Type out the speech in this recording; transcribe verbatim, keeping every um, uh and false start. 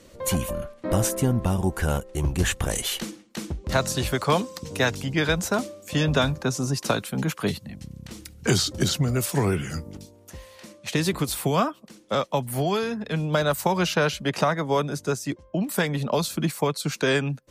Tiefen. Bastian Barucker im Gespräch. Herzlich willkommen, Gerd Gigerenzer. Vielen Dank, dass Sie sich Zeit für ein Gespräch nehmen. Es ist mir eine Freude. Ich stelle Sie kurz vor, äh, obwohl in meiner Vorrecherche mir klar geworden ist, dass Sie umfänglich und ausführlich vorzustellen